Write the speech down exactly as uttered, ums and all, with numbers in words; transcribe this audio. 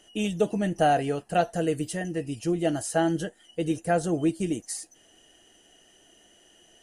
Il documentario tratta le vicende di Julian Assange ed il caso WikiLeaks.